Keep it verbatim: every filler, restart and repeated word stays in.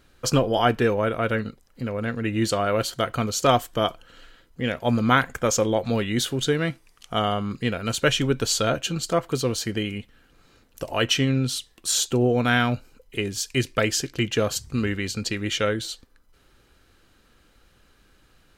That's not what I do. I, I don't, you know, I don't really use iOS for that kind of stuff, but, you know, on the Mac, that's a lot more useful to me. Um, you know, and especially with the search and stuff, because obviously the the iTunes store now is is basically just movies and T V shows.